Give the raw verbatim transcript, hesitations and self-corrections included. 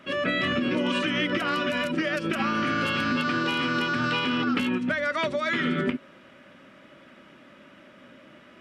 Música de fiesta. Venga, Coco ahí.